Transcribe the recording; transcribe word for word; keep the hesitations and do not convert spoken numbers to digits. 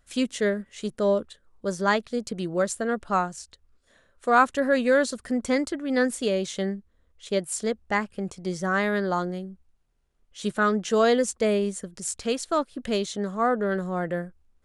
future, she thought, was likely to be worse than her past, for after her years of contented renunciation, she had slipped back into desire and longing. She found joyless days of distasteful occupation harder and harder.